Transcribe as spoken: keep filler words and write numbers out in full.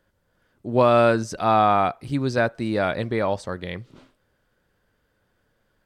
was uh, he was at the uh, N B A All-Star game.